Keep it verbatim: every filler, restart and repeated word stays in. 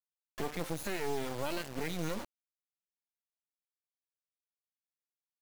Creo que fue este Wallace Breen, ¿no?